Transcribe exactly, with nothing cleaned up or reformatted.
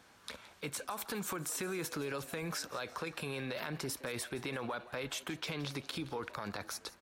It's often for the silliest little things, like clicking in the empty space within a web page to change the keyboard context.